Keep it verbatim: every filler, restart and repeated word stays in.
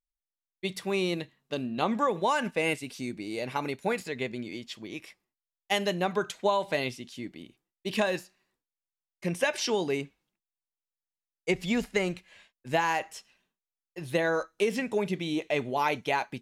between the number one fantasy Q B and how many points they're giving you each week and the number twelve fantasy Q B. Because conceptually, if you think that there isn't going to be a wide gap